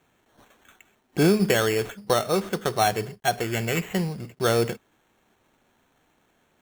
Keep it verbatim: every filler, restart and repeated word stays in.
Boom barriers were also provided at the Yenation Road